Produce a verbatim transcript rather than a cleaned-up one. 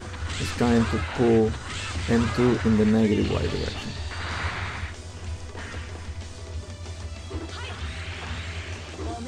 It's going to pull M two in the negative y direction.